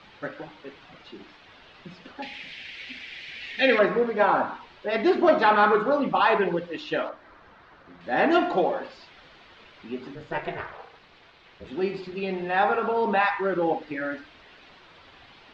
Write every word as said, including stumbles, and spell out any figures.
prickle, it touches. It's precious. Anyways, moving on. At this point in time, I was really vibing with this show. Then, of course, we get to the second hour, which leads to the inevitable Matt Riddle appearance.